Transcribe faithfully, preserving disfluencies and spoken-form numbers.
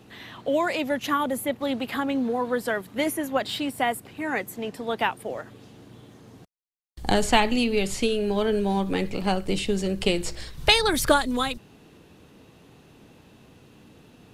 or if your child is simply becoming more reserved. This is what she says parents need to look out for. Uh, sadly, we are seeing more and more mental health issues in kids. Baylor Scott and White.